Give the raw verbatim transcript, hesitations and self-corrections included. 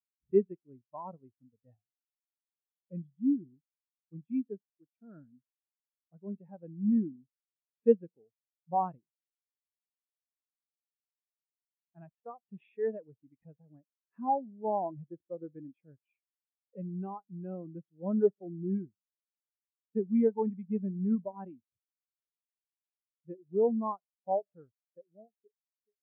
physically, bodily from the dead. And you, when Jesus returns, are going to have a new physical body. And I stopped to share that with you because I went, how long has this brother been in church and not known this wonderful news that we are going to be given new bodies that will not falter, that won't get sick,